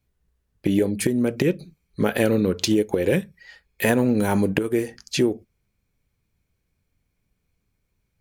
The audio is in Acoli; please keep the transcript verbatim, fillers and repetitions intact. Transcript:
pi yomcwiny madit ma en onongo tye kwede, en ongamo doge ci